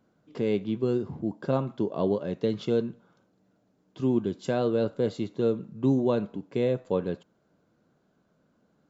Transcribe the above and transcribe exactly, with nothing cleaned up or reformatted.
caregiver who come to our attention through the child welfare system do want to care for the